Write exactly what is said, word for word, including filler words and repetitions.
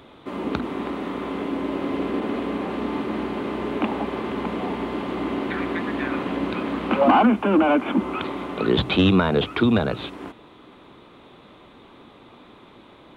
Minus two minutes. It is T minus two minutes.